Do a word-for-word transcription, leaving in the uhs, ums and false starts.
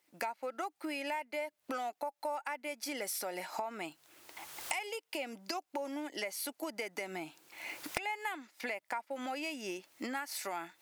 Gaƒoɖokui la ɖe kplɔ kɔkɔ aɖe dzi le sɔlexɔme. Elikemdokponu le sukudede me. Klenam ƒle kaƒomɔ yeye na srɔ̃a.